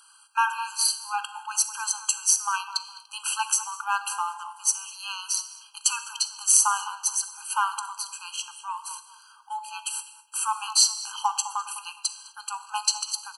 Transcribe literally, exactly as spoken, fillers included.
Barriers who had always present to his mind the inflexible grandfather of his early years interpreted this silence as a profound concentration of wrath, augured from it a hot conflict, and augmented his